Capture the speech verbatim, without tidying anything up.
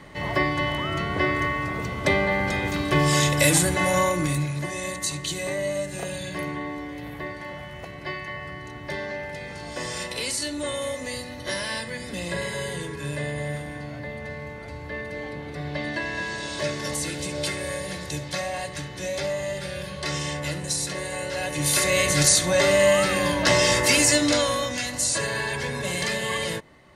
Every moment we're together is a moment I remember. I'll take the good, the bad, the better, and the smell of your favorite sweater. These are moments I